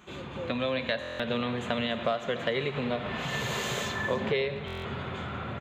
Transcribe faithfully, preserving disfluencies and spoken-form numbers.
तुम लोगों ने कैसे, मैं तुम लोगों के सामने यहाँ पासवर्ड सही लिखूँगा। ओके